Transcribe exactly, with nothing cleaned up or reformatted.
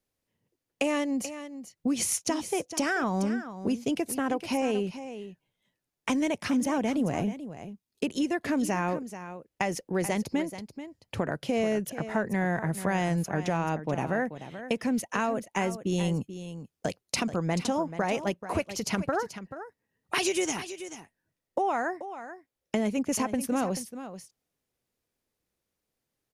And, and we stuff, we it, stuff down. it down. We think it's, we not, think okay. it's not okay. And then it comes, out, it comes anyway. out anyway. It either comes, it either out, comes out as resentment, as resentment toward our kids, toward our, kids our, partner, our partner, our friends, our, friends, our job, our whatever. Job, whatever. It comes, it out, comes as out being, as being like temperamental, like temperamental right? Like, right? quick, like to temper. quick to temper. Why'd you do that? Why'd you do that? Or, or, and I think this happens, think the, this most, happens the most.